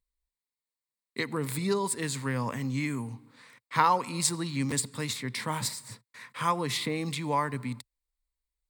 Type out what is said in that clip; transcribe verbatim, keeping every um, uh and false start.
It reveals Israel and you, how easily you misplace your trust, how ashamed you are to be